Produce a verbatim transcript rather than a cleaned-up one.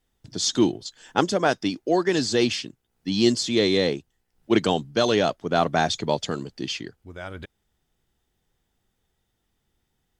the schools. I'm talking about the organization, the N C double A, would have gone belly up without a basketball tournament this year. Without a doubt.